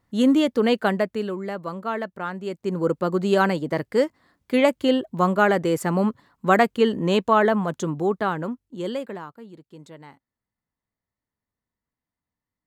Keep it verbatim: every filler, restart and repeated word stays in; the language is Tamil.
இந்தியத் துணைக் கண்டத்திலுள்ள வங்காளப் பிராந்தியத்தின் ஒரு பகுதியான இதற்கு கிழக்கில் வங்காளதேசமும், வடக்கில் நேபாளம் மற்றும் பூட்டானும் எல்லைகளாக இருக்கின்றன.